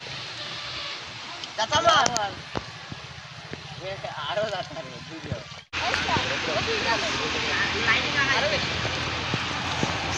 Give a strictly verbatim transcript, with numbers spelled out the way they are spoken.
আরো যাচ্ছে ভিডিও